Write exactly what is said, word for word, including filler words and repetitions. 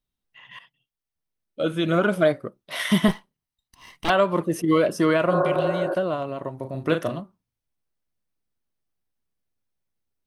O si no es refresco. Claro, porque si voy, a- si voy a romper la dieta, la, la rompo completo, ¿no?